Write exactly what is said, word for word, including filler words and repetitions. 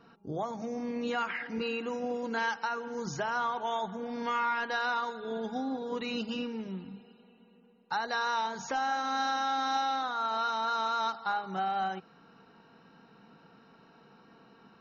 وهم يحملون أوزارهم على ظهورهم ألا ساء ما